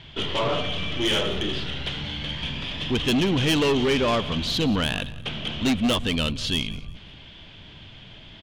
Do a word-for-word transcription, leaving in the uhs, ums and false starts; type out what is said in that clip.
This product, we are the beast. With the new Halo radar from Simrad, leave nothing unseen.